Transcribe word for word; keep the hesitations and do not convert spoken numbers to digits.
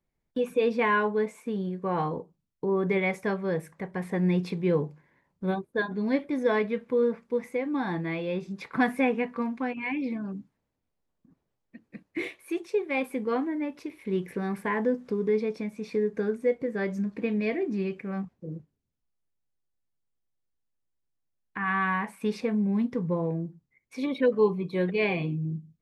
Que seja algo assim, igual o The Last of Us, que tá passando na H B O. Lançando um episódio por, por semana, e a gente consegue acompanhar junto. Se tivesse igual na Netflix, lançado tudo, eu já tinha assistido todos os episódios no primeiro dia que lançou. Ah, assiste, é muito bom. Você já jogou videogame?